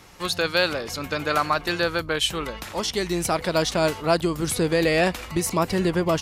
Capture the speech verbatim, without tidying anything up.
Vürstewelle, suntem de la Matilde Weber Schule. Hoş geldiniz arkadaşlar Radyo Vürstewelle'ye. Biz Matilde Weber